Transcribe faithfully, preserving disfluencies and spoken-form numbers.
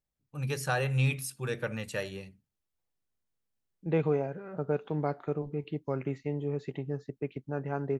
उनके सारे नीड्स पूरे करने चाहिए। देखो यार, अगर तुम बात करोगे कि पॉलिटिशियन जो है सिटीजनशिप पे कितना ध्यान देते